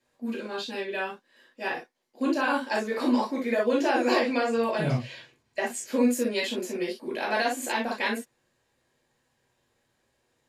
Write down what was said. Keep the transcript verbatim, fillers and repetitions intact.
gut immer schnell wieder ja, runter. Also wir kommen auch gut wieder runter, sag ich mal so. Und ja. das funktioniert schon ziemlich gut. Aber das ist einfach ganz